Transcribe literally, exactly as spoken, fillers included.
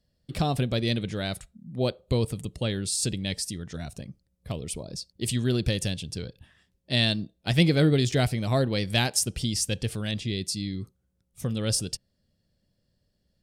confident by the end of a draft what both of the players sitting next to you are drafting colors-wise, if you really pay attention to it. And I think if everybody's drafting the hard way, that's the piece that differentiates you from the rest of the team.